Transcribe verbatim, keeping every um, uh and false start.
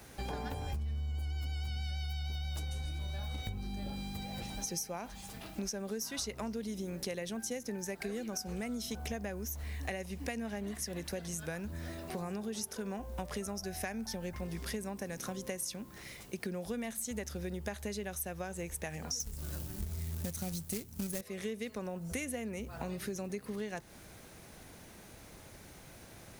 Ce soir, nous sommes reçus chez Ando Living, qui a la gentillesse de nous accueillir dans son magnifique clubhouse à la vue panoramique sur les toits de Lisbonne pour un enregistrement en présence de femmes qui ont répondu présentes à notre invitation et que l'on remercie d'être venues partager leurs savoirs et expériences. Notre invitée nous a fait rêver pendant des années en nous faisant découvrir à